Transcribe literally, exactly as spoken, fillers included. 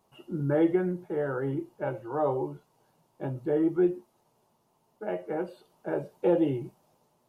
Meghan Perry as Rose, and David Peckus as Eddie.